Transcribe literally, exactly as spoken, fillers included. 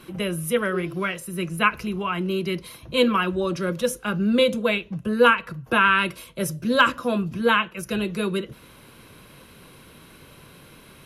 There's zero regrets. It's exactly what I needed in my wardrobe. Just a mid-weight black bag. It's black on black. It's gonna go with